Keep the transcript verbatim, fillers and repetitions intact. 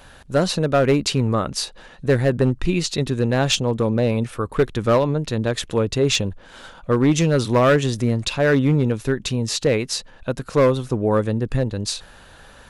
Thus, in about eighteen months, there had been pieced into the national domain for quick development and exploitation a region as large as the entire Union of thirteen states at the close of the War of Independence.